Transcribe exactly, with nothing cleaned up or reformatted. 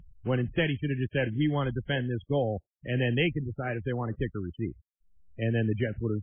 when instead he should have just said, we want to defend this goal, and then they can decide if they want to kick or receive. And then the Jets would have